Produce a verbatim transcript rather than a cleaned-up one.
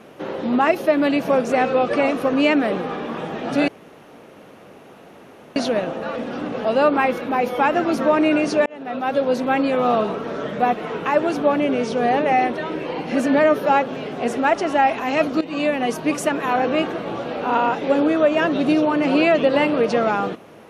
My family, for example, came from Yemen to Israel. Although my, my father was born in Israel and my mother was one year old. But I was born in Israel, and as a matter of fact, as much as I, I have good ear and I speak some Arabic, uh, when we were young, we didn't want to hear the language around.